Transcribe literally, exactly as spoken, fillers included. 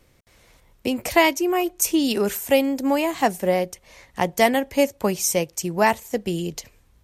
Fi'n credu mai ti yw'r ffrind mwyaf hyfryd a dyna'r peth pwysig tu werth y byd.